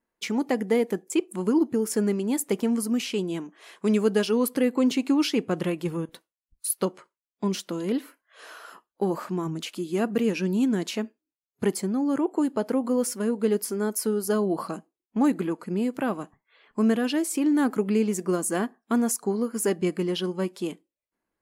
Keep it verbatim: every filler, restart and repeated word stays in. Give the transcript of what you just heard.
Почему тогда этот тип вылупился на меня с таким возмущением? У него даже острые кончики ушей подрагивают. Стоп, он что, эльф? Ох, мамочки, я брежу не иначе. Протянула руку и потрогала свою галлюцинацию за ухо. Мой глюк, имею право. У Миража сильно округлились глаза, а на скулах забегали желваки.